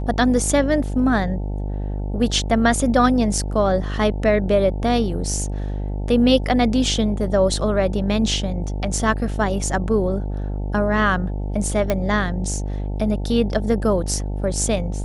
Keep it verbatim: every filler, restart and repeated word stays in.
But on the seventh month, which the Macedonians call Hyperbereteus, they make an addition to those already mentioned and sacrifice a bull, a ram, and seven lambs, and a kid of the goats for sins.